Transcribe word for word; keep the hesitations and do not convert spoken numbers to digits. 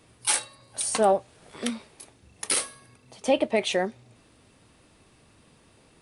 So, to take a picture,